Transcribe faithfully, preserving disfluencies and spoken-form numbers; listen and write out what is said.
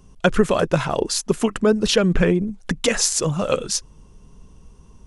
I provide the house, the footmen, the champagne. The guests are hers.